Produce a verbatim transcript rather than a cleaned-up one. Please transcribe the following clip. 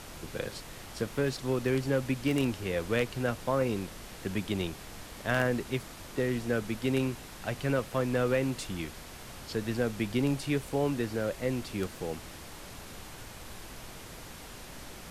verse. So first of all, there is no beginning here. Where can I find the beginning? And if there is no beginning, I cannot find no end to you. So there's no beginning to your form, there's no end to your form.